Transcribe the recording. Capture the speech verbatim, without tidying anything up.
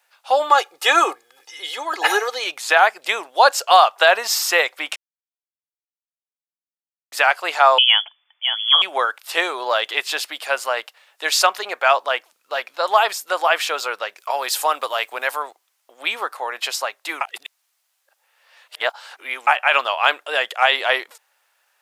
Oh my, dude, you were literally exact, dude, what's up? That is sick, because exactly how you work too, like, it's just because, like, there's something about, like, like, the lives, the live shows are, like, always fun, but, like, whenever we record, it's just like, dude, yeah, I, I don't know, I'm, like, I, I...